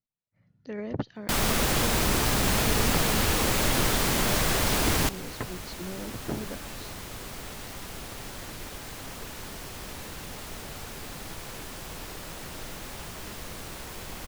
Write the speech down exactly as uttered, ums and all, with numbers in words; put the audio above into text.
The reps are used with small products.